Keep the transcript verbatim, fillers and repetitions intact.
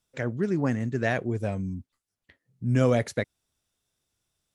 I really went into that with um no expectation.